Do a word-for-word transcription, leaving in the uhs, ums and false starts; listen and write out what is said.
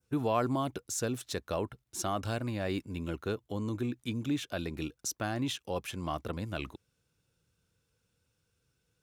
ഒരു Walmart self checkout സാധാരണയായി നിങ്ങൾക്ക് ഒന്നുകിൽ ഇംഗ്ലീഷ് അല്ലെങ്കിൽ സ്പാനിഷ് ഓപ്ഷൻ മാത്രമേ നൽകൂ.